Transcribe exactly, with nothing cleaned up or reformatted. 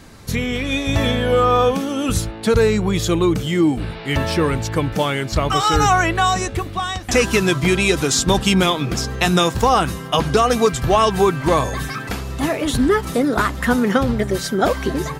Heroes. Today we salute you, Insurance Compliance Officer. Honoring all your compliance. Take in the beauty of the Smoky Mountains and the fun of Dollywood's Wildwood Grove. There is nothing like coming home to the Smokies.